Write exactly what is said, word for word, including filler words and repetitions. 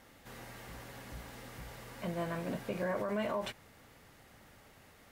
And then I'm going to figure out where my alter